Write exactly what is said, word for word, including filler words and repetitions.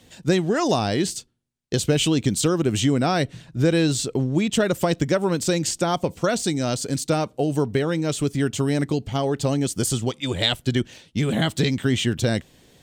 They realized, especially conservatives, you and I, that as we try to fight the government saying, stop oppressing us and stop overbearing us with your tyrannical power, telling us this is what you have to do, you have to increase your tax.